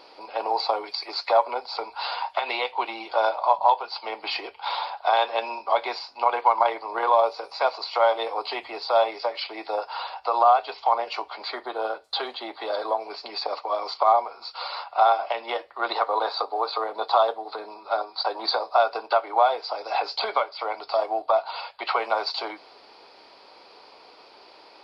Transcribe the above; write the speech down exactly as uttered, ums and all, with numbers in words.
and, and also its, its governance and, and the equity uh, of its membership. And, and I guess not everyone may even realise that South Australia, or G P S A, is actually the, the largest financial contributor to G P A, along with New South Wales farmers, uh, and yet really have a lesser voice around the table than, um, say, New South uh, than W A, say, that has two votes around the table, but between those two